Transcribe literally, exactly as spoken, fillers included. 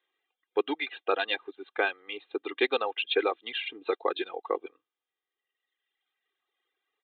Po długich staraniach uzyskałem miejsce drugiego nauczyciela w niższym zakładzie naukowym.